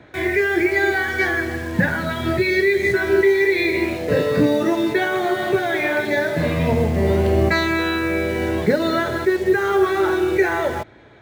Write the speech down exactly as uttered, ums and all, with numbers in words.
Kehilangan dalam diri sendiri, terkurung dalam bayanganmu. Gelap ketawa engkau